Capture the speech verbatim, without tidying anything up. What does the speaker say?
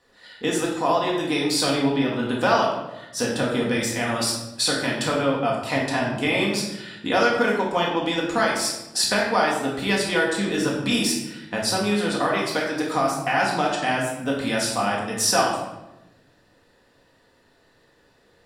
is the quality of the games Sony will be able to develop, said Tokyo-based analyst Serkan Toto of Kantan Games. The other critical point will be the price. Spec-wise, the P S V R two is a beast, and some users already expect it to cost as much as the P S five itself.